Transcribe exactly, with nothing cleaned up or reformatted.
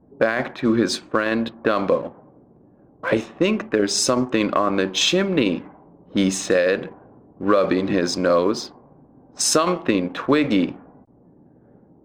back to his friend Dumbo. "I think there's something on the chimney," he said, rubbing his nose. "Something twiggy."